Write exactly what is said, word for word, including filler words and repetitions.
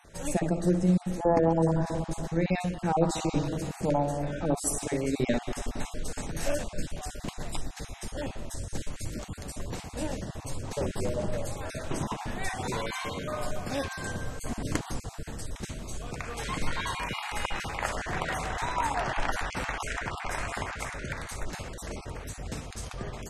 Second putting for Ryan Cauchi from Australia.